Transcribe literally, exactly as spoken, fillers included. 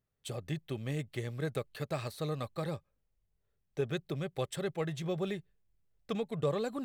ଯଦି ତୁମେ ଏ ଗେମ୍‌ରେ ଦକ୍ଷତା ହାସଲ ନକର, ତେବେ ତୁମେ ପଛରେ ପଡ଼ିଯିବ ବୋଲି ତୁମକୁ ଡର ଲାଗୁନି?